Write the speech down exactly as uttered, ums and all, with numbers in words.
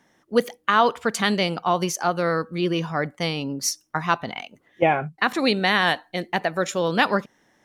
without pretending all these other really hard things are happening. Yeah. After we met in, at that virtual network,